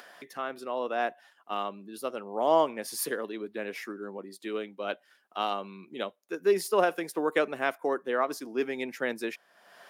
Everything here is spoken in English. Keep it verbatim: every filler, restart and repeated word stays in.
times and all of that. Um, there's nothing wrong necessarily with Dennis Schroeder and what he's doing, but um, you know, th- they still have things to work out in the half court. They're obviously living in transition.